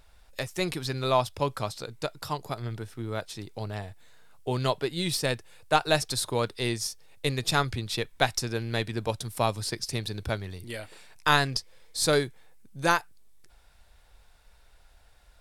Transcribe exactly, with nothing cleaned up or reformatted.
I think it was in the last podcast. I can't quite remember if we were actually on air or not, but you said that Leicester squad is in the Championship better than maybe the bottom five or six teams in the Premier League. Yeah. And so that